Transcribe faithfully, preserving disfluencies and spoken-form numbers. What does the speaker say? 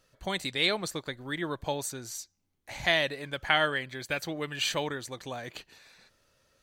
pointy. They almost look like Rita Repulsa's head in the Power Rangers. That's what women's shoulders look like.